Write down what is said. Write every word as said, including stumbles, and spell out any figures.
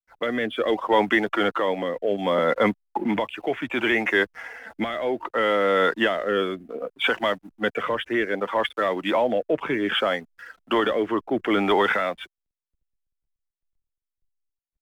waar mensen ook gewoon binnen kunnen komen om uh, een, een bakje koffie te drinken. Maar ook uh, ja, uh, zeg maar met de gastheren en de gastvrouwen die allemaal opgericht zijn door de overkoepelende orgaat